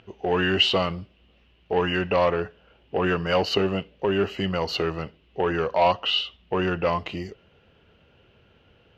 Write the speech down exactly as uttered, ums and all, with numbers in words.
or your son, or your daughter, or your male servant, or your female servant, or your ox, or your donkey,